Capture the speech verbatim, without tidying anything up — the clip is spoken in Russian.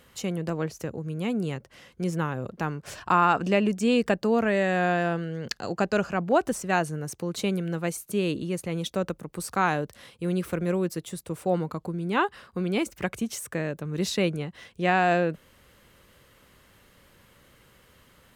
получения удовольствия у меня нет. Не знаю, там... А для людей, которые, у которых работа связана с получением новостей, и если они что-то пропускают, и у них формируется чувство фомо, как у меня, у меня есть практическое там решение. Я...